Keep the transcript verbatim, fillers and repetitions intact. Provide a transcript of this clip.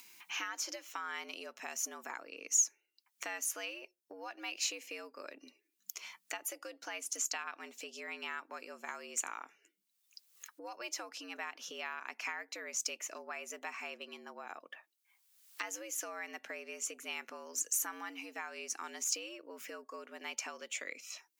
How to define your personal values. Firstly, what makes you feel good? That's a good place to start when figuring out what your values are. What we're talking about here are characteristics or ways of behaving in the world. As we saw in the previous examples, someone who values honesty will feel good when they tell the truth.